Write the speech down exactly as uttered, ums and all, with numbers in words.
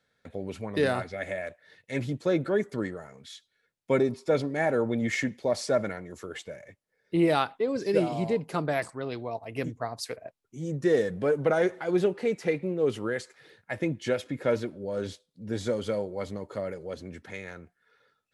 was one of the yeah. guys I had, and he played great three rounds, but it doesn't matter when you shoot plus seven on your first day. Yeah, it was. So, he, he did come back really well. I give him props for that. He did, but but I, I was okay taking those risks. I think just because it was the Zozo, it wasn't Okada, it wasn't Japan.